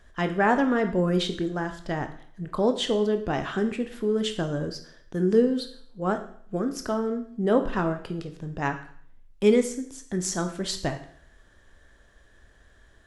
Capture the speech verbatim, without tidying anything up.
I'd rather my boy should be laughed at and cold-shouldered by a hundred foolish fellows than lose what, once gone, no power can give them back: innocence and self-respect.